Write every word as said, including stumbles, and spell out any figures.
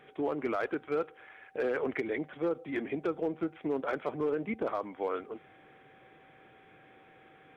Investoren geleitet wird äh, und gelenkt wird, die im Hintergrund sitzen und einfach nur Rendite haben wollen. Und